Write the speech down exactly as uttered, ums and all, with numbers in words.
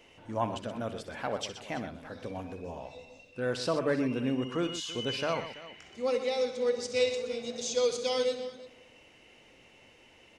You almost don't notice the howitzer cannon parked along the wall. They're celebrating the new recruits with a show. If you want to gather toward the stage, we're going to get the show started.